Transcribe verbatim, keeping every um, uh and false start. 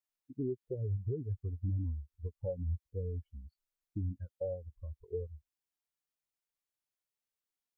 It will require a great effort of memory to recall my explorations, being at all the proper order.